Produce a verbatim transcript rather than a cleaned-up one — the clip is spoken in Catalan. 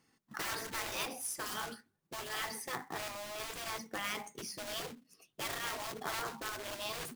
Els ballets solen posar-se en moments inesperats i sovint és rebut amb aplaudiments